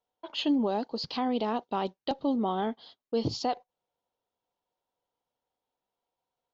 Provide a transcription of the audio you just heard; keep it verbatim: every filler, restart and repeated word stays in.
Production work was carried out by Doppelmayr with Sepp.